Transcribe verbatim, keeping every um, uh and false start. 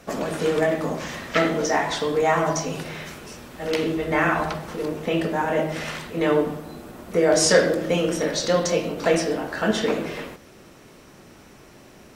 more theoretical than it was actual reality. I mean, even now, when we think about it, you know, there are certain things that are still taking place within our country